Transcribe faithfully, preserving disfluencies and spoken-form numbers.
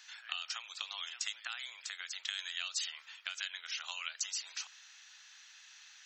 啊，川普总统已经答应这个金正恩的邀请，要在那个时候来进行